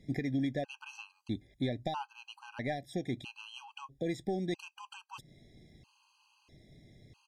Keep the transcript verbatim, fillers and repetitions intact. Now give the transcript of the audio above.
incredulità dei presenti e al padre di quel ragazzo che chiede aiuto risponde che tutto è possibile.